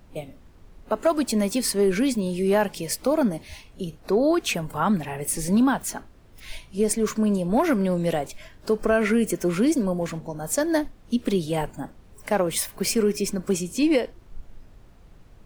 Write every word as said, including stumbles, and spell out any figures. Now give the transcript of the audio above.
Попробуйте найти в своей жизни ее яркие стороны и то, чем вам нравится заниматься. Если уж мы не можем не умирать, то прожить эту жизнь мы можем полноценно и приятно. Короче, сфокусируйтесь на позитиве.